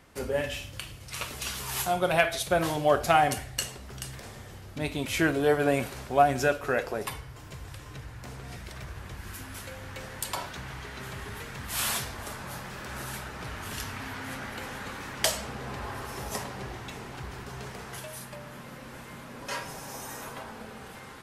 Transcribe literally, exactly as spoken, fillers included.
the bench. I'm going to have to spend a little more time making sure that everything lines up correctly.